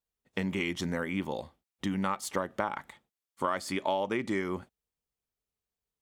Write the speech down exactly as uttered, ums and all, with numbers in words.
engage in their evil. Do not strike back, for I see all they do